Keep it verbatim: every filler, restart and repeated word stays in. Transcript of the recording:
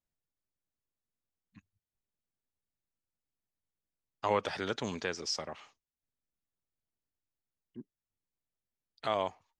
هو تحليلاته ممتازة الصراحة. اه.